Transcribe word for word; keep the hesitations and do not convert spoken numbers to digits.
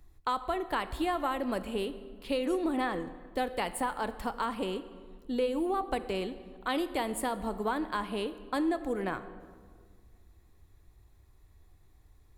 आपण काठियावाडमध्ये खेडू म्हणाल तर त्याचा अर्थ आहे लेऊआ पटेल आणि त्यांचा भगवान आहे अन्नपूर्णा.